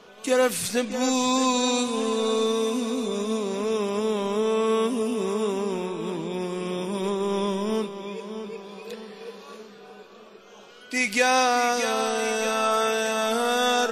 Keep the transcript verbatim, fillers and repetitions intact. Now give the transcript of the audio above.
گرفته بود دیگر